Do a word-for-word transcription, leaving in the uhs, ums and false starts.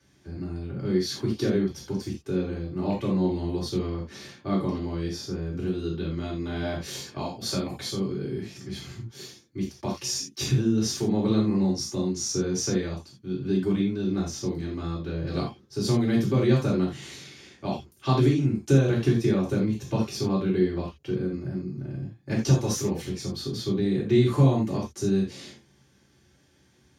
när ÖIS skickar ut på Twitter arton noll noll och så ögon-emojis bredvid. Men ja, och sen också mittbackskris får man väl ändå någonstans säga att vi går in i den här säsongen med, eller ja, säsongen har inte börjat än, men ja, hade vi inte rekryterat en mittback så hade det ju varit en, en, en katastrof liksom. Så, så det, det är skönt att